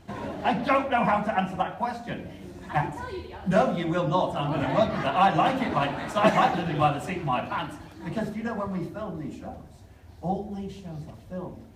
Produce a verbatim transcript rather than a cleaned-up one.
I don't know how to answer that question. I can tell you the answer. No, you will not. I'm going to work with that. I like it like this. I like living by the seat of my pants. Because, you know, when we film these shows, all these shows are filmed